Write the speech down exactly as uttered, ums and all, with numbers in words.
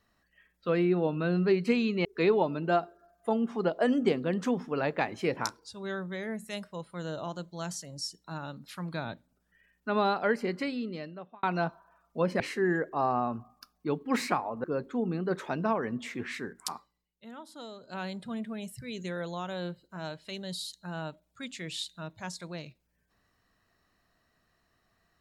所以我们为这一年给我们的丰富的恩典跟祝福来感谢他。So we are very thankful for the, all the blessings um, from God. 那么，而且这一年的话呢，我想是啊、呃，有不少的个著名的传道人去世哈。And also uh, in twenty twenty-three, there are a lot of uh, famous uh, preachers uh, passed away.